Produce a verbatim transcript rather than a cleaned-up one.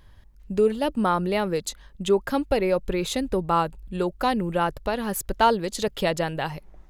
ਦੁਰਲੱਭ ਮਾਮਲਿਆਂ ਵਿੱਚ, ਜੋਖਮ ਭਰੇ ਅਪਰੇਸ਼ਨ ਤੋਂ ਬਾਅਦ ਲੋਕਾਂ ਨੂੰ ਰਾਤ ਭਰ ਹਸਪਤਾਲ ਵਿੱਚ ਰੱਖਿਆ ਜਾਂਦਾ ਹੈ।